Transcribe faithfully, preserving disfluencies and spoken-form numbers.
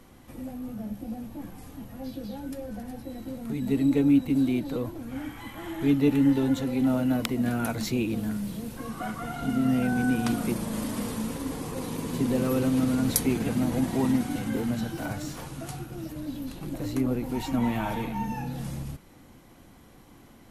Pwede rin gamitin dito. Pwede rin doon sa ginawa natin na R C E na. Hindi na yung iniipit. Kasi dalawa lang naman ang speaker ng component niya doon na sa taas. Kasi yung request na may-ari.